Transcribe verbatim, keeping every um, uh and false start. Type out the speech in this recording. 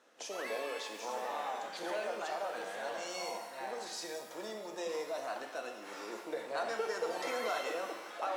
춤을 너무 열심히 추시네요. 준영이가 잘하네. 아니, 김광식 씨는 본인 무대가 안 됐다는 이유로 네. 남의 무대에 너무 끼는 거 아니에요?